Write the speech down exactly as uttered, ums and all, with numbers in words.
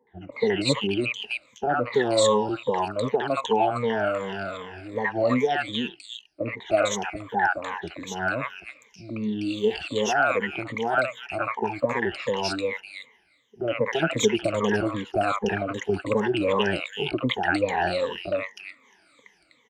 per dei motivi. Adesso ritorno, ritorno con eh, la voglia di registrare una puntata alla settimana, di esplorare, di continuare a raccontare le storie delle persone che dedicano la loro vita per un'agricoltura migliore in tutta Italia e oltre.